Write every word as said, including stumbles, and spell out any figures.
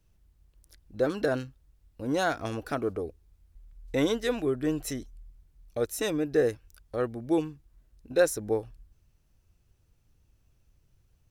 Dɛm da no, onyaa ahomka dodow. Enyigye mbɔdo nti, ɔteɛɛ mu dɛ ɔrebobɔ mu dɛ sebɔ.